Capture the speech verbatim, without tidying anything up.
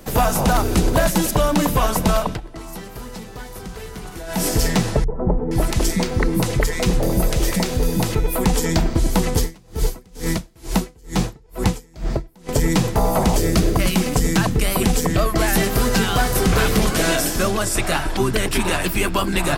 Faster, blessings coming faster. Sicker, pull that trigger if you a bum nigga.